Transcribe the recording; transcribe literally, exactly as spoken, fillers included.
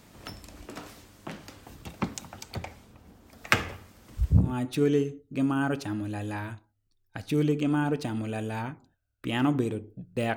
Wang acholi gimaro camo lala, acholi gimaro camo lala pien obedo dek.